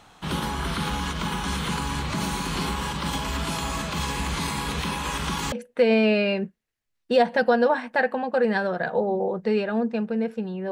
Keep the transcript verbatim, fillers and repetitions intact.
Este, ¿y hasta cuándo vas a estar como coordinadora? ¿O te dieron un tiempo indefinido?